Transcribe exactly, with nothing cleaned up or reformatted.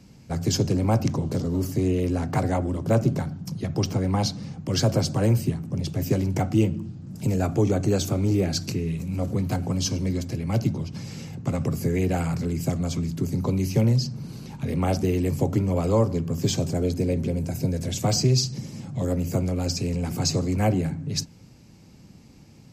El acceso telemático, que reduce la carga burocrática y apuesta además por esa transparencia, con especial hincapié en el apoyo a aquellas familias que no cuentan con esos medios telemáticos para proceder a realizar una solicitud en condiciones, además del enfoque innovador del proceso a través de la implementación de tres fases, organizándolas en la fase ordinaria.